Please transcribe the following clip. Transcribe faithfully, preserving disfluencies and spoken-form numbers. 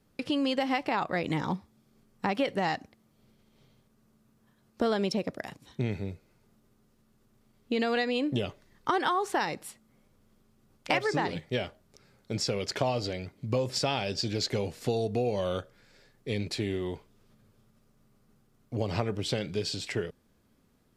freaking me the heck out right now. I get that. But let me take a breath. Mm-hmm. You know what I mean? Yeah. On all sides. Everybody. Absolutely. Yeah. And so it's causing both sides to just go full bore into one hundred percent this is true.